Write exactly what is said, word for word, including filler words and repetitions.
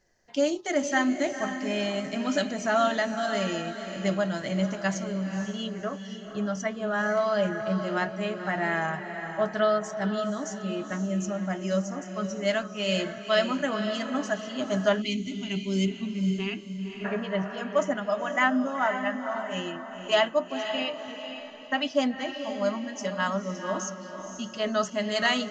Qué interesante, porque hemos empezado hablando de de, bueno, en este caso de un un libro, y nos ha llevado el el debate para otros caminos que también son valiosos. Considero que podemos reunirnos así eventualmente para poder comentar, porque mira, el tiempo se nos va volando hablando de de algo, pues, que está vigente, como hemos mencionado los dos, y que nos genera